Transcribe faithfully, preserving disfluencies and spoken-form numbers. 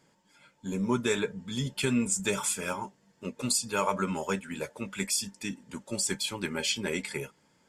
Les modèles Blickensderfer ont considérablement réduit la complexité de conception des machines à écrire.